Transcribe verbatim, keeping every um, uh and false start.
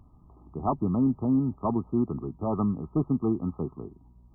to help you maintain, troubleshoot, and repair them efficiently and safely.